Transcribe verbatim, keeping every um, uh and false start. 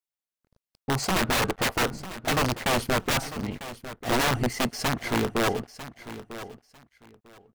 While some admire the prophets, others accuse him of blasphemy, and now he seeks sanctuary abroad.